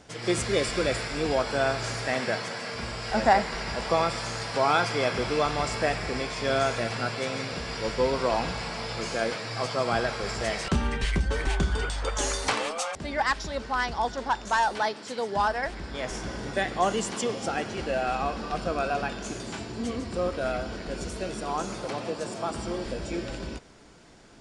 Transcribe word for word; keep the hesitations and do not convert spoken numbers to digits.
Basically as good as new water standard. Okay. And of course, for us, we have to do one more step to make sure that nothing will go wrong with the ultraviolet process. So you're actually applying ultraviolet light to the water? Yes. In fact, all these tubes are actually the ultraviolet light tubes. Mm-hmm. So the, the system is on, the water just passes through the tube.